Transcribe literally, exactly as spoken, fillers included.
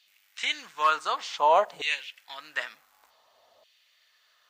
thin balls of short hair on them.